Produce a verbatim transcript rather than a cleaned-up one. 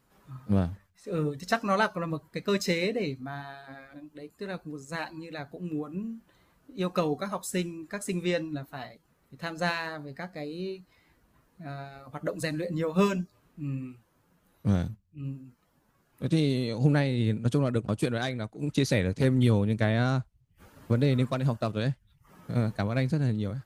Vâng. Ừ, thì chắc nó là là một cái cơ chế để mà đấy, tức là một dạng như là cũng muốn yêu cầu các học sinh, các sinh viên là phải, phải tham gia về các cái à, hoạt động rèn luyện nhiều hơn. Ừ. Vâng. Ừ. Thế thì hôm nay thì nói chung là được nói chuyện với anh là cũng chia sẻ được thêm nhiều những cái uh, vấn đề liên quan đến học tập rồi đấy. Uh, cảm ơn anh rất là nhiều ấy.